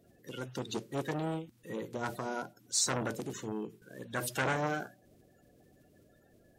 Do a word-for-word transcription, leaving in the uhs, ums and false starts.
irratti hojjetanii gaafa sanbata dhufu daftara